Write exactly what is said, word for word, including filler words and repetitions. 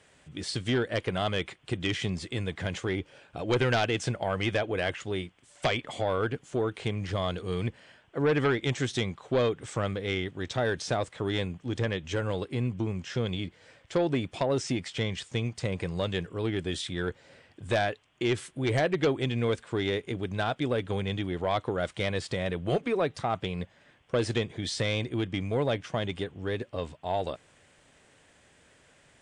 severe economic conditions in the country, uh, whether or not it's an army that would actually fight hard for Kim Jong-un. I read a very interesting quote from a retired South Korean Lieutenant General In Boom-chun. He told the Policy Exchange think tank in London earlier this year that if we had to go into North Korea, it would not be like going into Iraq or Afghanistan. It won't be like topping President Hussein. It would be more like trying to get rid of Allah.